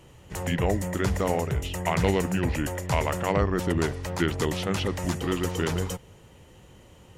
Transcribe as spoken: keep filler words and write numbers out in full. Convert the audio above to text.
dinou trenta hores. Another Music, a la Cala R T V, des del cent set punt tres F M.